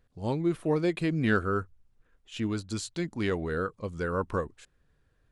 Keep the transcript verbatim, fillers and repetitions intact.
Long before they came near her, she was distinctly aware of their approach.